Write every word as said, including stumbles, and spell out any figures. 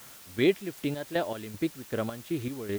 वेटलिफ्टिंगांतल्या Olympic विक्रमांची ही वळेरी